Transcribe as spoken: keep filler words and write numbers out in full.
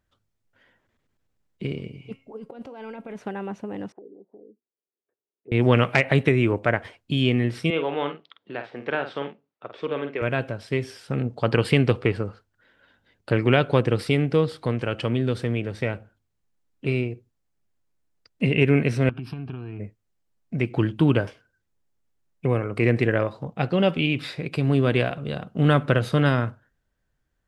¿Y, Eh, cu- y cuánto gana una persona más o menos al mes ahí? eh, bueno, ahí, ahí te digo, para. Y en el cine Gomón las entradas son absurdamente baratas, es, son cuatrocientos pesos. Calculá cuatrocientos contra ocho mil, doce mil, o sea, eh, e- era un- es un epicentro de, de cultura. Y bueno, lo querían tirar abajo. Acá una, y, pf, es que es muy variable. ya. Una persona.